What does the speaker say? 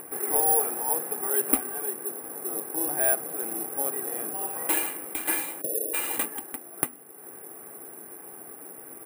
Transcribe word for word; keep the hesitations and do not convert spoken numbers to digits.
control and also very dynamic. This is the full heads and fourteen inch.